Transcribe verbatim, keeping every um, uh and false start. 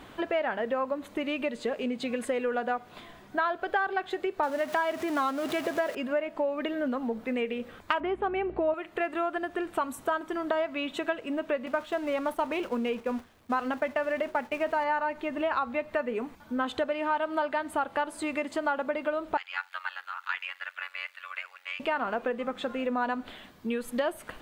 നാല് പേരാണ് രോഗം സ്ഥിരീകരിച്ച് ഇനി ചികിത്സയിലുള്ളത്. നാൽപ്പത്തി ആറ് ലക്ഷത്തി പതിനെട്ടായിരത്തി നാനൂറ്റിയെട്ട് പേർ ഇതുവരെ കോവിഡിൽ നിന്നും മുക്തി നേടി. അതേസമയം കോവിഡ് പ്രതിരോധത്തിൽ സംസ്ഥാനത്തിനുണ്ടായ വീഴ്ചകൾ ഇന്ന് പ്രതിപക്ഷം നിയമസഭയിൽ ഉന്നയിക്കും. മരണപ്പെട്ടവരുടെ പട്ടിക തയ്യാറാക്കിയതിലെ അവ്യക്തതയും നഷ്ടപരിഹാരം നൽകാൻ സർക്കാർ സ്വീകരിച്ച നടപടികളും പര്യാപ്തമല്ലെന്ന് അടിയന്തര പ്രമേയത്തിലൂടെ ഉന്നയിക്കാനാണ് പ്രതിപക്ഷ തീരുമാനം. News desk